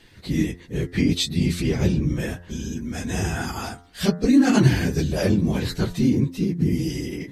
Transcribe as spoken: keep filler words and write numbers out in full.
بي اتش دي في علم المناعة. خبرينا عن هذا العلم وهل اخترتيه انت ب